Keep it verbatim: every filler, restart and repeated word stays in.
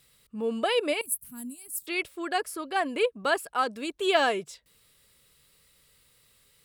मुम्बईमे स्थानीय स्ट्रीट फूडक सुगन्धि बस अद्वितीय अछि।